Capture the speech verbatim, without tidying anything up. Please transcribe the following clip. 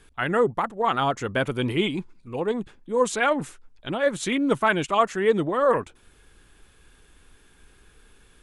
I know but one archer better than he, Loring, yourself, and I have seen the finest archery in the world.